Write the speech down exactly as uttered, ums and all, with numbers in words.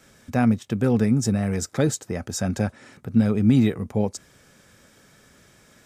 Damage to buildings in areas close to the epicentre, but no immediate reports